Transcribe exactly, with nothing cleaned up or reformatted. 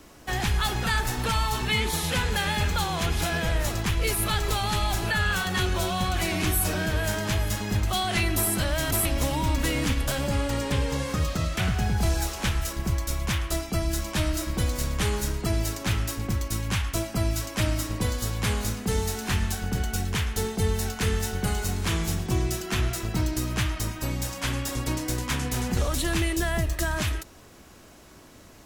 Dođe mi nekad